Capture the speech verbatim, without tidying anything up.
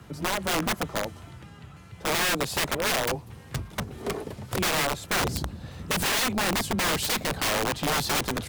It's not very difficult to lower the second row to get a lot of space. If you think, now this would be our second column, which you just have to the